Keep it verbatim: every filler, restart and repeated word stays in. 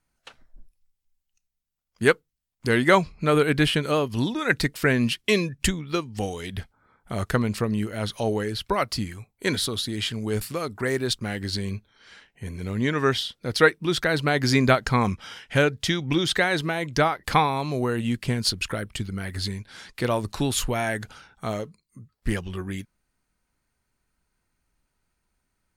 Yep. There you go. Another edition of Lunatic Fringe Into the Void. Uh, coming from you, as always, brought to you in association with the greatest magazine in the known universe. That's right, blue skies magazine dot com. Head to blue skies mag dot com where you can subscribe to the magazine, get all the cool swag, uh, be able to read